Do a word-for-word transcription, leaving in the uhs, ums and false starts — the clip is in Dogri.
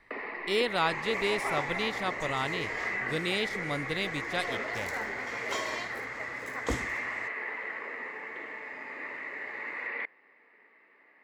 एह् राज्य दे सभनें शा पराने गणेश मंदरें बिच्चा इक ऐ।